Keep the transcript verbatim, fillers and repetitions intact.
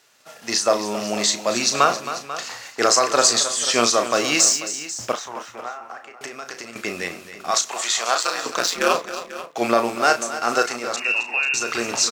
des del municipalisme i les altres institucions del país per solucionar aquest tema que tenim pendent. Els professionals de l'educació, com l'alumnat, han de tenir les metodologies de